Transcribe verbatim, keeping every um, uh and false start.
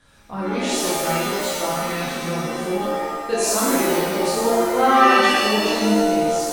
I wish, said Raven, striking out to John before, that somebody would have also a large fortune in peace.